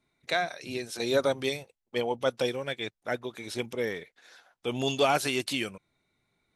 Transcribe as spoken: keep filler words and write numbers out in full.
acá y enseguida también me voy para el Tayrona, que es algo que siempre todo el mundo hace y es chillo, ¿no?